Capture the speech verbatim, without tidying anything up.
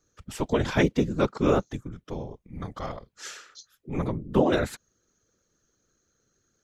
そこにハイテクが加わってくると、なんか、なんかどうやら